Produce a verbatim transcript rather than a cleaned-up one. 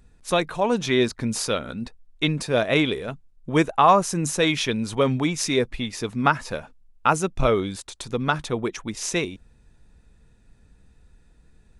Psychology is concerned, inter alia, with our sensations when we see a piece of matter, as opposed to the matter which we see.